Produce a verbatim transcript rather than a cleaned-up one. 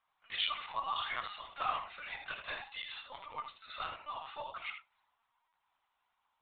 Bischof Malachias und darum verhinderte dies von Ort zu seinem Nachfolger.